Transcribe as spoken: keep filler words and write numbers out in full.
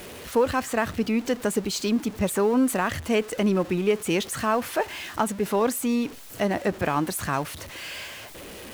Vorkaufsrecht bedeutet, dass eine bestimmte Person das Recht hat, eine Immobilie zuerst zu kaufen, also bevor sie eine, jemand anderes kauft.